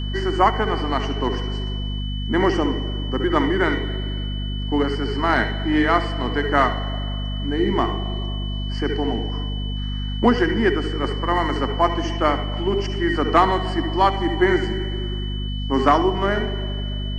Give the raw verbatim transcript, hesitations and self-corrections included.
се закана за нашето општество. Не можам да бидам мирен кога се знае и е јасно дека не има се помалку. Може ние да се расправаме за патишта, клучки, за даноци, плати и пензии, но залудно е